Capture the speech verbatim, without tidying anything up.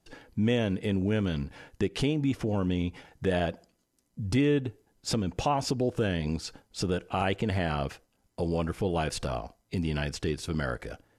men and women that came before me that did some impossible things so that I can have a wonderful lifestyle in the United States of America.